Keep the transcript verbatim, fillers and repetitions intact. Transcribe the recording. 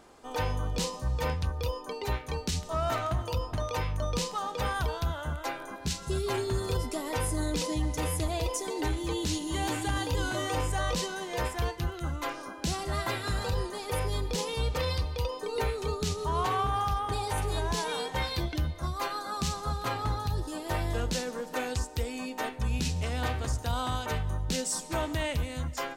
This romance